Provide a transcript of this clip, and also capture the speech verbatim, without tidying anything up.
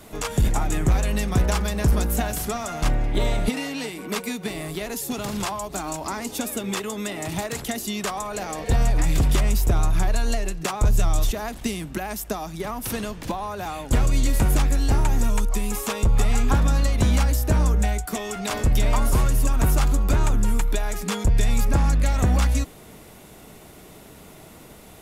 I've been riding in my diamond, that's my Tesla. Yeah, hit it lick, make it bend, yeah, that's what I'm all about. I ain't trust a middleman, had to cash it all out. Gang style, had to let the dogs out. Strapped in, blast off, yeah, I'm finna ball out. Yeah, we used to talk a lot, whole thing, same thing. Have my lady iced out, neck cold, no games. I always wanna talk about new bags, new things. Now I gotta work you.